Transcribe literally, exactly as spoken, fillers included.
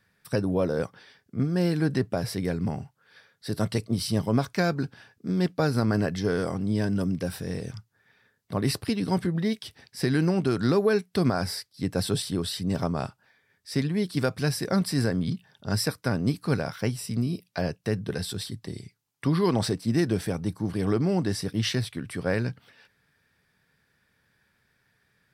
Fred Waller, mais le dépasse également. C'est un technicien remarquable, mais pas un manager ni un homme d'affaires. Dans l'esprit du grand public, c'est le nom de Lowell Thomas qui est associé au Cinérama. C'est lui qui va placer un de ses amis, un certain Nicolas Raicini, à la tête de la société. Toujours dans cette idée de faire découvrir le monde et ses richesses culturelles,